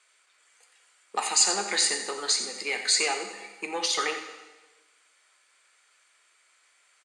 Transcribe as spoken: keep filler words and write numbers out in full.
La façana presenta una simetria axial i mostra una